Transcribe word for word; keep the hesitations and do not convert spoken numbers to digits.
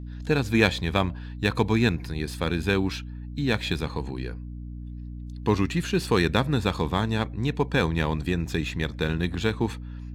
Teraz wyjaśnię wam, jak obojętny jest faryzeusz i jak się zachowuje. Porzuciwszy swoje dawne zachowania, nie popełnia on więcej śmiertelnych grzechów,